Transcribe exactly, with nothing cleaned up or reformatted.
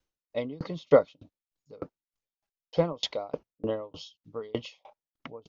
A new construction, the Penobscot Narrows Bridge, was